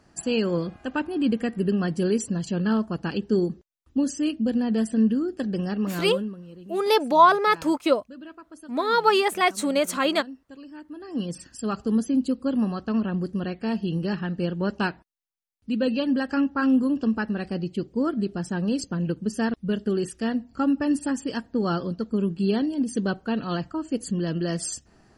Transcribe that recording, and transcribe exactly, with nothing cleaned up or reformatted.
Seoul, tepatnya di dekat Gedung Majelis Nasional kota itu. Musik bernada sendu terdengar mengalun mengiringi. Unle ballमा थुक्यो. म अब यसलाई छुने छैन. Terlihat menangis sewaktu mesin cukur memotong rambut mereka hingga hampir botak. Di bagian belakang panggung tempat mereka dicukur dipasangi spanduk besar bertuliskan kompensasi aktual untuk kerugian yang disebabkan oleh covid sembilan belas.